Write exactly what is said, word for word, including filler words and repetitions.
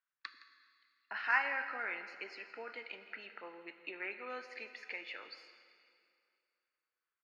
A higher occurrence is reported in people with irregular sleep schedules.